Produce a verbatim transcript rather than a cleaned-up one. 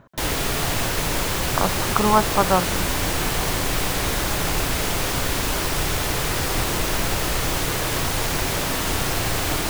Открывать подарки.